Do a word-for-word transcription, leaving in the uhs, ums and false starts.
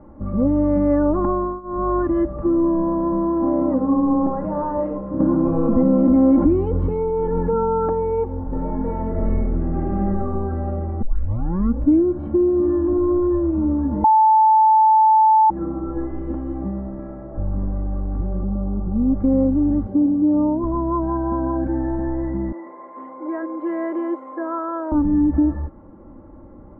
Il Signore, gli angeli santi